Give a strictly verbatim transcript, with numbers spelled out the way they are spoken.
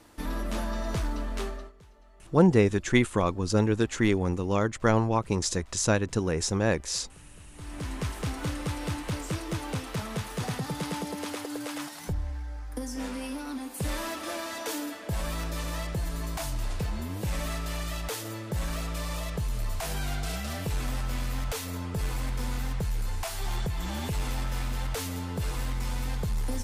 One day the tree frog was under the tree when the large brown walking stick decided to lay some eggs.